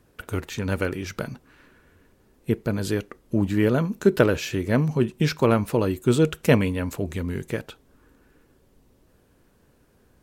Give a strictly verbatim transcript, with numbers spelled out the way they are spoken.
erkölcsi nevelésben. Éppen ezért úgy vélem, kötelességem, hogy iskolám falai között keményen fogjam őket.